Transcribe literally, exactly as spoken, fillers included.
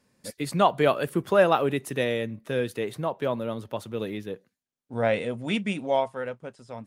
It's not beyond. If we play like we did today and Thursday, it's not beyond the realms of possibility, is it? Right. If we beat Watford, it puts us on